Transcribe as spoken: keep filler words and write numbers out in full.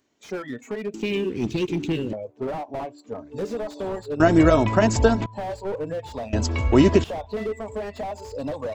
Sure, you're treated to and taken care of throughout life's journey. Visit our stores in Ramiro, Princeton, Hassel, and Richlands, where you can shop ten different franchises and over